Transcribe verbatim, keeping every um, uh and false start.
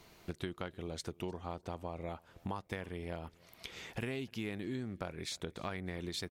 Löytyy kaikenlaista turhaa tavaraa, materiaa. Reikien ympäristöt, aineelliset